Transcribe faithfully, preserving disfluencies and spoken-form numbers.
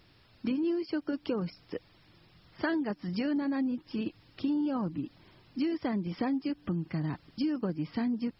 離乳食教室さんがつじゅうしちにち金曜日じゅうさんじさんじゅっぷんからじゅうごじさんじゅっ